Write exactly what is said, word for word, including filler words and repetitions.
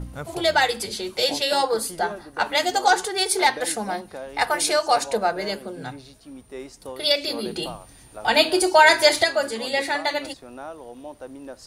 ফুলে বাড়িছে সেই সেই অবস্থা। আপনাকে তো কষ্ট দিয়েছিল একটা সময়, এখন সেও কষ্ট পাবে। দেখুন না, ক্রিয়েটিভিটি, অনেক কিছু করার চেষ্টা করছে রিলেশনটাকে ঠিক